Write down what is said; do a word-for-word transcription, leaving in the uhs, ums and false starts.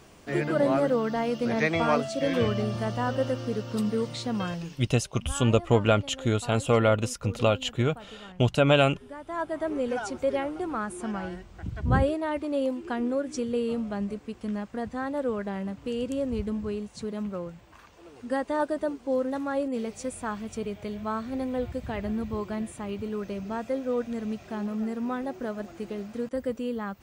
Vites kutusunda problem çıkıyor, sensörlerde sıkıntılar çıkıyor. Muhtemelen ഗതാഗതം നിലച്ചിട്ട് രണ്ട് മാസമായി. വയനാടിനെയും കണ്ണൂർ ജില്ലയെയും ബന്ധിപ്പിക്കുന്ന പ്രധാന റോഡാണ് പേരിയ നെടുമ്പൊയിൽ ചുരം റോഡ്. ഗതാഗതം പൂർണ്ണമായി നിലച്ച സാഹചര്യത്തിൽ വാഹനങ്ങൾക്ക് കടന്നുപോകാൻ സൈഡിലൂടെ ബദൽ റോഡ് നിർമ്മിക്കാനും നിർമ്മാണ പ്രവൃത്തികൾ ദ്രുതഗതിയിലാക്കും